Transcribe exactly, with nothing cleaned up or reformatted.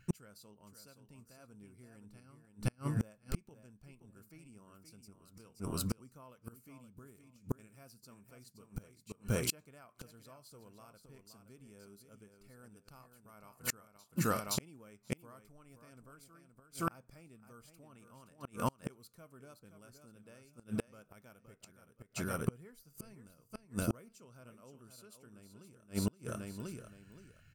Trestle on seventeenth Avenue here in town, town that people have been painting graffiti on since it was built. It was built. We call it Graffiti Bridge, and it has its own Facebook page. page. Check it out, because there's also a lot of pics and videos of it tearing the tops right off of trucks. trucks. Anyway, for our twentieth anniversary, I painted verse twenty on it. It was covered up in less than a day, but I got a picture of it. But here's the thing, though. Rachel had an older sister named Leah. Named Leah. Named Leah.